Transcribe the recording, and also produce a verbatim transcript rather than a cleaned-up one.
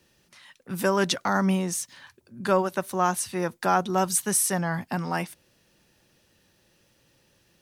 Village armies go with the philosophy of God loves the sinner and life